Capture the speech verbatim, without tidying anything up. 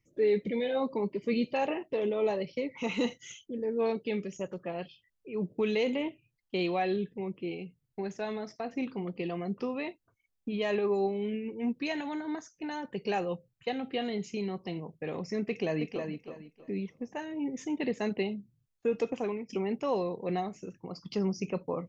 Este, primero como que fue guitarra, pero luego la dejé. Y luego que empecé a tocar ukulele, que igual como que como estaba más fácil, como que lo mantuve. Y ya luego un, un piano, bueno, más que nada teclado. Piano, piano en sí no tengo, pero sí un tecladito. Y pues, está, está interesante. ¿Tú tocas algún instrumento o, o nada más es como escuchas música por,